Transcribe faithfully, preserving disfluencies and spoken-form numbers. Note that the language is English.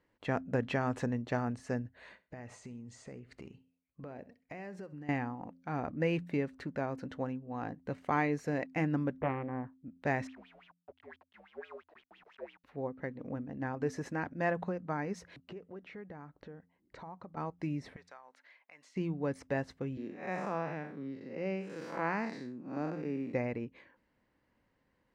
jo- the Johnson and Johnson vaccine safety. But as of now, uh, May fifth, twenty twenty-one, the Pfizer and the Moderna vaccine for pregnant women. Now, this is not medical advice. Get with your doctor, talk about these results, and see what's best for you. Daddy.